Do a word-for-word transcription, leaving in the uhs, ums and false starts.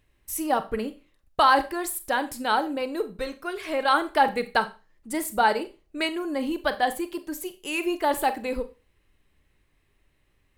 ਤੁਸੀਂ ਆਪਣੇ Parker stunt ਨਾਲ ਮੈਨੂੰ ਬਿਲਕੁਲ ਹੈਰਾਨ ਕਰ ਦਿੱਤਾ ਜਿਸ ਬਾਰੇ ਮੈਨੂੰ ਨਹੀਂ ਪਤਾ ਸੀ ਕੀ ਤੁਸੀਂ ਇਹ ਵੀ ਕਰ ਸਕਦੇ ਹੋ।